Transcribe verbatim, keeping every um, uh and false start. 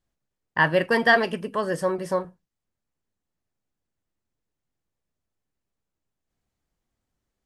A ver, cuéntame qué tipos de zombies son.